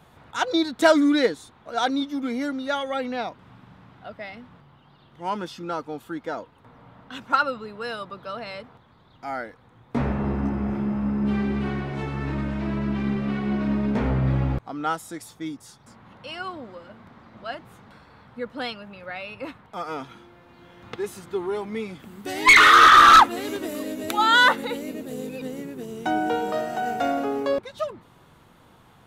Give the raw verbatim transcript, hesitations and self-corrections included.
I need to tell you this. I need you to hear me out right now. Okay. Promise you're not gonna freak out. I probably will, but go ahead. All right. I'm not six feet. Ew. What? You're playing with me, right? Uh-uh. This is the real me. Baby, baby, baby, why? Baby, baby, baby, baby. Get your